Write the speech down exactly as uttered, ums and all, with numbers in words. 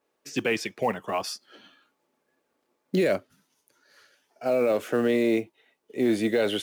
the basic point across. Yeah. I don't know. For me, it was, you guys were